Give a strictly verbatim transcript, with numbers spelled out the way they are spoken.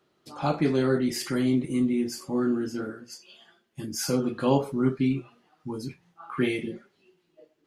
His popularity strained India's foreign reserves, and so the Gulf rupee was created.